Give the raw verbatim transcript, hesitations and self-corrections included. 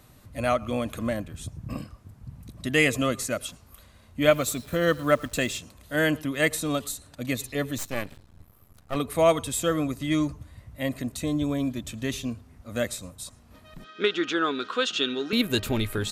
and outgoing commanders. Today is no exception. You have a superb reputation, earned through excellence against every standard. I look forward to serving with you and continuing the tradition of excellence. Major General McQuestion will leave the twenty-first